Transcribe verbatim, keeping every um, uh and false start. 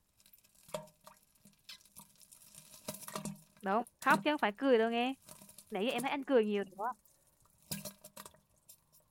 Đúng, khóc chứ không phải cười đâu nghe. Nãy giờ em thấy anh cười nhiều rồi đó.